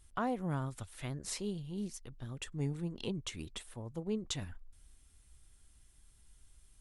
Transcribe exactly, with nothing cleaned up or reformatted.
I rather fancy he's about moving into it for the winter.